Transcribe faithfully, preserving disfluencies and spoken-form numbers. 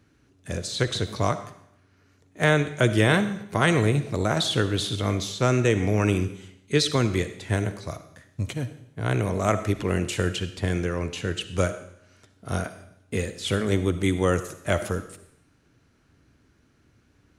at six o'clock. And again, finally, the last service is on Sunday morning. It's going to be at ten o'clock. Okay. Now, I know a lot of people are in church, attend their own church, but uh, it certainly would be worth effort